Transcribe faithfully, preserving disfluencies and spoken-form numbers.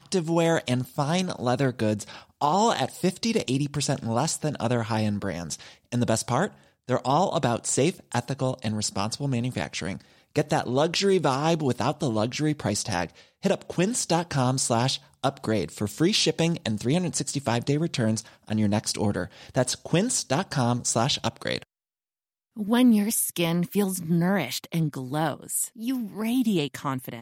activewear, and fine leather goods, all at fifty to eighty percent less than other high-end brands. And the best part? They're all about safe, ethical, and responsible manufacturing. Get that luxury vibe without the luxury price tag. Hit up quince.com slash upgrade for free shipping and three sixty-five day returns on your next order. That's quince.com slash upgrade. When your skin feels nourished and glows, you radiate confidence.